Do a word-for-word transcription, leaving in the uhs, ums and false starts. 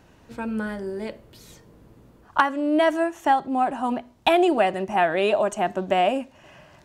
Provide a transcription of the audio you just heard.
From my lips. I've never felt more at home anywhere than Paris or Tampa Bay.